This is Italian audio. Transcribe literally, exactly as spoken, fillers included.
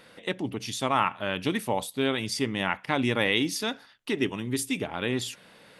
E appunto ci sarà eh, Jodie Foster insieme a Kali Reis che devono investigare su